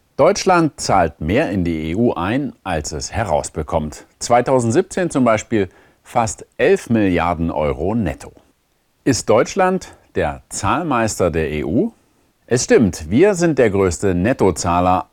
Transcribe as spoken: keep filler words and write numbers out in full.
Deutschland zahlt mehr in die E U ein, als es herausbekommt. zweitausendsiebzehn zum Beispiel fast elf Milliarden Euro netto. Ist Deutschland der Zahlmeister der E U? Es stimmt, wir sind der größte Nettozahler,